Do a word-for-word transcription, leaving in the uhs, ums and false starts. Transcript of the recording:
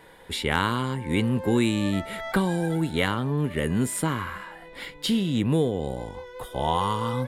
霞云归，羔羊人散，寂寞狂